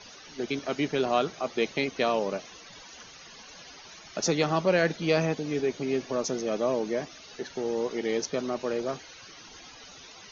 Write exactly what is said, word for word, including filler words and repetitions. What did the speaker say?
लेकिन अभी फ़िलहाल अब देखें क्या हो रहा है। अच्छा यहाँ पर ऐड किया है तो ये देखें ये थोड़ा सा ज़्यादा हो गया है, इसको इरेज़ करना पड़ेगा।